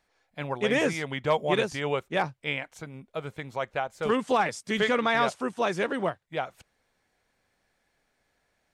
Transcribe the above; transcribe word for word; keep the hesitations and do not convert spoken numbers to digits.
and we're lazy and we don't want to deal with yeah. ants and other things like that. So fruit flies. Dude, you go to my house, yeah. fruit flies everywhere. Yeah.